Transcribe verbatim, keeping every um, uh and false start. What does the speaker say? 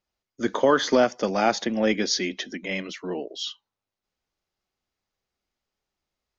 The course left a lasting legacy to the game's rules.